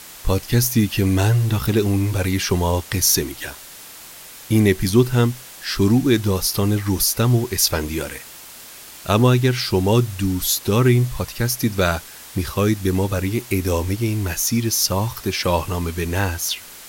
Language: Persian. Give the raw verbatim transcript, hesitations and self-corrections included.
پادکستی که من داخل اون برای شما قصه میگم. این اپیزود هم شروع داستان رستم و اسفندیاره. اما اگر شما دوستدار این پادکستید و میخواید به ما برای ادامه این مسیر ساخت شاهنامه به نثر